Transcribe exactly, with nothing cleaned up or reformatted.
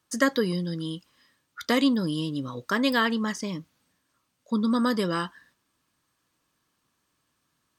だというのに、二人の家にはお金がありません。このままでは、